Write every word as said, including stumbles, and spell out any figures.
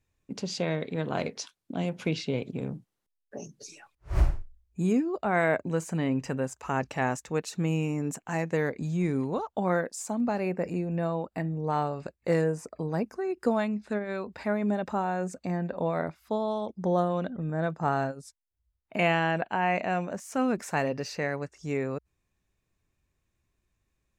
to share your light. I appreciate you. Thank you. You are listening to this podcast, which means either you or somebody that you know and love is likely going through perimenopause and or full-blown menopause. And I am so excited to share with you